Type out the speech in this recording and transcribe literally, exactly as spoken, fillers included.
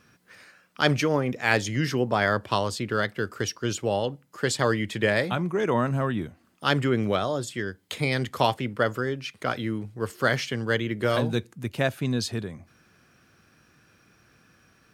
I'm joined, as usual, by our policy director, Chris Griswold. Chris, how are you today? I'm great, Oren. How are you? I'm doing well. As your canned coffee beverage got you refreshed and ready to go? And the, the caffeine is hitting.